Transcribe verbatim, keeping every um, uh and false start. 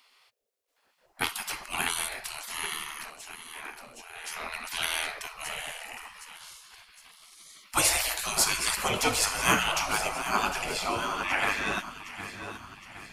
Poi sai che cosa? Quei giochi si potevano giocare alla televisione.